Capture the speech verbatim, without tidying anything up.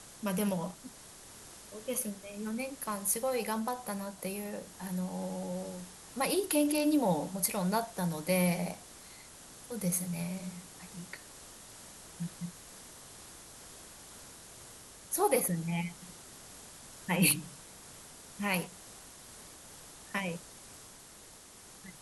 まあでも、そうですね、よねんかんすごい頑張ったなっていう、あのーまあいい経験にももちろんなったので、そうですね。まあいいか。うんうん、そうですね。はい。はい。はい。